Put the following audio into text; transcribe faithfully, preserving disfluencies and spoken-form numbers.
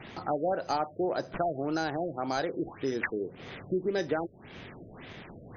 अगर आपको अच्छा होना है हमारे इस खेल से, क्योंकि मैं जान